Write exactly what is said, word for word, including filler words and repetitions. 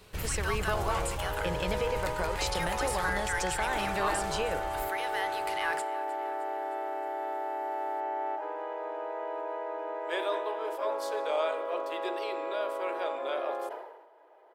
Cerebral Way, an innovative approach to mental wellness designed around you. A free event you can access. Medan de befann sig där var tiden inne för henne att